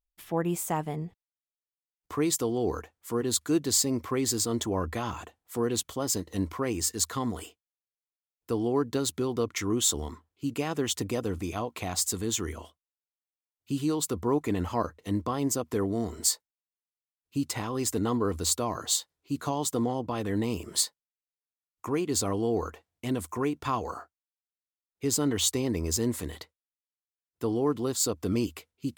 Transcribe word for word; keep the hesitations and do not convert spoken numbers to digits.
forty-seven. Praise the Lord, for it is good to sing praises unto our God, for it is pleasant and praise is comely. The Lord does build up Jerusalem, he gathers together the outcasts of Israel. He heals the broken in heart and binds up their wounds. He tallies the number of the stars, he calls them all by their names. Great is our Lord, and of great power. His understanding is infinite. The Lord lifts up the meek, he